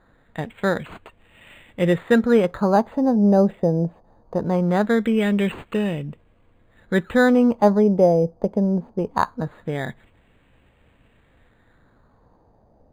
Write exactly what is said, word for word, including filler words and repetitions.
at first. It is simply a collection of notions that may never be understood. Returning every day thickens the atmosphere.